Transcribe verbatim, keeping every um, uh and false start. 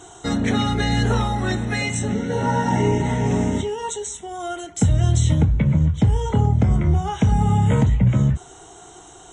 Coming home with me tonight. You just want attention.